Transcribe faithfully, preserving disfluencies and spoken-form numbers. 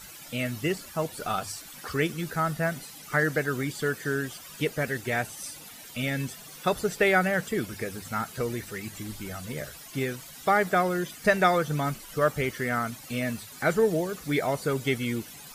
And this helps us create new content, hire better researchers, get better guests, and helps us stay on air too, because it's not totally free to be on the air. Give five dollars, ten dollars a month to our Patreon, and as a reward, we also give you